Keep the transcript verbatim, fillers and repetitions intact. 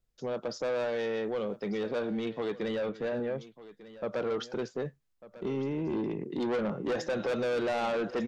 semana pasada, eh, bueno, tengo ya sabes, mi hijo que tiene ya doce años, va para los trece, y, y bueno, ya está entrando en la, el